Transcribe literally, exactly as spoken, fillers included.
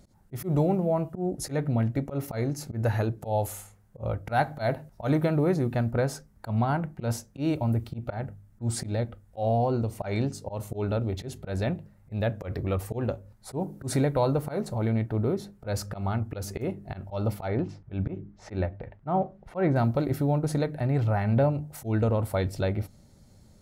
If you don't want to select multiple files with the help of uh, trackpad, all you can do is you can press Command plus A on the keypad to select all the files or folder which is present in that particular folder. So to select all the files, all you need to do is press Command plus A and all the files will be selected. Now, for example, if you want to select any random folder or files, like if